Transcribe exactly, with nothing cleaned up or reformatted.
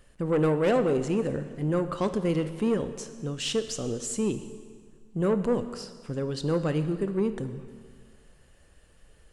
There were no railways either, and no cultivated fields, no ships on the sea, no books, for there was nobody who could read them.